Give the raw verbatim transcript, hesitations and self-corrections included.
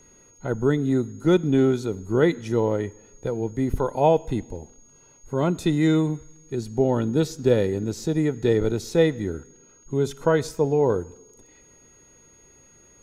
I bring you good news of great joy that will be for all people. For unto you is born this day in the city of David a Savior, who is Christ the Lord.